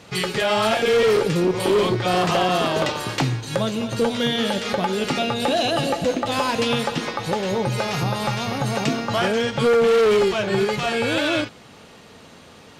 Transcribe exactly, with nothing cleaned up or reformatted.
प्यार हो कहा मन तुम्हें पल पल पुकारे हो कहा मन तुम्हें पल पल